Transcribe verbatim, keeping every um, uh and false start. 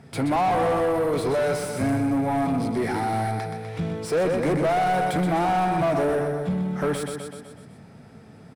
Tomorrow's less than the ones behind. Said goodbye to my mother, her